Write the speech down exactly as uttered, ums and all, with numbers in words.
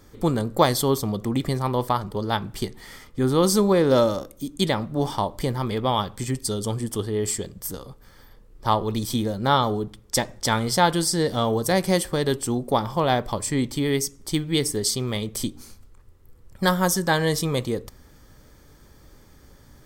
不能怪说什么独立片商都发很多烂片，有时候是为了 一, 一两部好片他没办法必须折中去做这些选择。好，我离题了。那我讲讲一下，就是呃，我在 Catchplay 的主管，后来跑去 T V B S, T V B S 的新媒体，那他是担任新媒体的